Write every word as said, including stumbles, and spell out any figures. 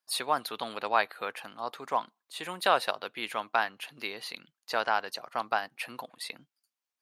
其腕足动物的外壳呈凹凸状，其中较小的臂状瓣呈蝶形，较大的角状瓣呈拱形。